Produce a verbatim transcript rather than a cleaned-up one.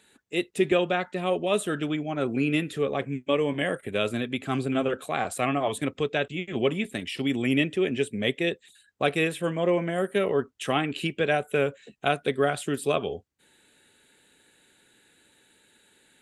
it to go back to how it was, or do we want to lean into it like Moto America does and it becomes another class? I don't know. I was going to put that to you. What do you think? Should we lean into it and just make it like it is for Moto America, or try and keep it at the at the grassroots level?